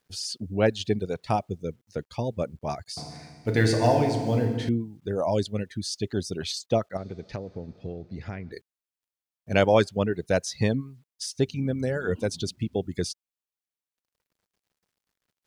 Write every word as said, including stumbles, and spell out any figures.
wedged into the top of the, the call button box. But there's always one or two, there are always one or two stickers that are stuck onto the telephone pole behind it. And I've always wondered if that's him sticking them there or if that's just people because